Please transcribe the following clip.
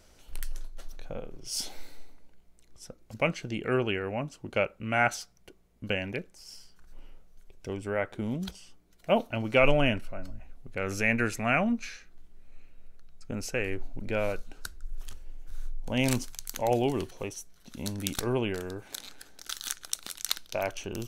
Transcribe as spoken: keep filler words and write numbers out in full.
because a bunch of the earlier ones, we got Masked Bandits. Get those raccoons. Oh, and we got a land finally. We got a Xander's Lounge. I was gonna say we got lands all over the place in the earlier batches.